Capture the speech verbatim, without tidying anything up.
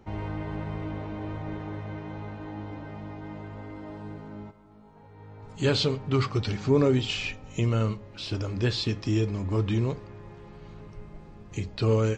Ja sam Duško Trifunović, imam sedamdeset jednu godinu i to je